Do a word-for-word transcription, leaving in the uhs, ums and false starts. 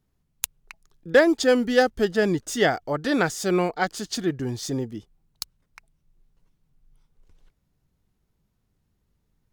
Dɛnkyɛm bi apagya ne ti a ɔde n'ase no akyekyere dunsini bi.